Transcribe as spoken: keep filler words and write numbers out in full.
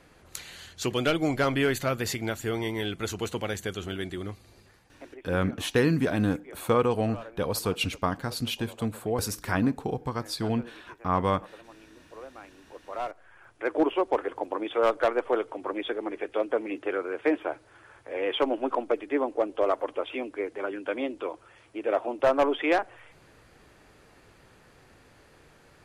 ¿Supondrá algún cambio esta designación en el presupuesto para este dos mil veintiuno? Ähm, stellen wir eine Förderung der Ostdeutschen Sparkassenstiftung vor. Es ist keine Kooperation, aber recursos porque el compromiso del alcalde fue el compromiso que manifestó ante el Ministerio de Defensa. Eh, somos muy competitivos en cuanto a la aportación que del Ayuntamiento y de la Junta de Andalucía.